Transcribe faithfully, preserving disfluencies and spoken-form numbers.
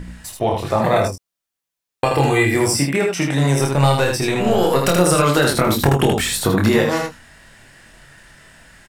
спорта, там раз. Потом и велосипед чуть ли не законодателем. Ну, тогда зарождается прям спортобщество, где